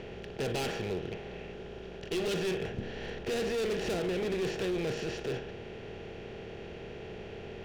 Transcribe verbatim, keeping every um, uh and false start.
that boxing movie. It wasn't, goddamn it, time, man, I need to just stay with my sister.